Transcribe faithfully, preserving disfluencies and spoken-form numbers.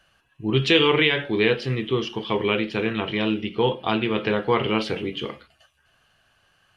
Gurutze Gorriak kudeatzen ditu Eusko Jaurlaritzaren larrialdiko aldi baterako harrera zerbitzuak.